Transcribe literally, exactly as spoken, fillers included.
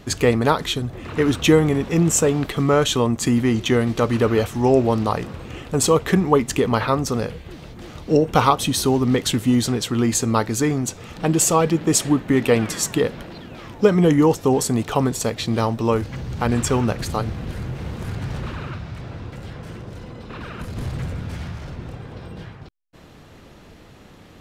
this game in action, it was during an insane commercial on T V during W W F Raw one night, and so I couldn't wait to get my hands on it. Or perhaps you saw the mixed reviews on its release in magazines and decided this would be a game to skip. Let me know your thoughts in the comment section down below, and until next time.